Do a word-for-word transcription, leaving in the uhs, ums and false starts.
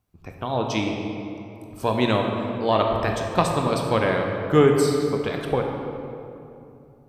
technology, from, you know, a lot of potential customers for their goods, for the export.